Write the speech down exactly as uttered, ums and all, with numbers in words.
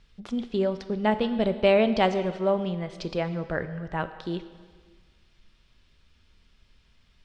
and fields were nothing but a barren desert of loneliness to Daniel Burton without Keith.